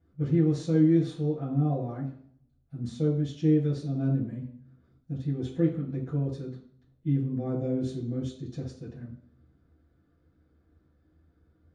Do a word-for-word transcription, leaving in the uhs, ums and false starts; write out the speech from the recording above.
But he was so useful an ally and so mischievous an enemy that he was frequently courted even by those who most detested him.